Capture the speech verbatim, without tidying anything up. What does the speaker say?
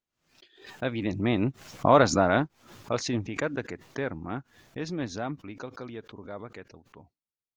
Evidentment, a hores d'ara, el significat d'aquest terme és més ampli que el que li atorgava aquest autor.